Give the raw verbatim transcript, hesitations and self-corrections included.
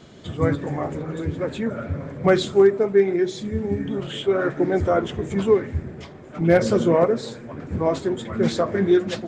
decisões tomadas no Legislativo, mas foi também esse um dos uh, comentários que eu fiz hoje. Nessas horas, nós temos que pensar primeiro na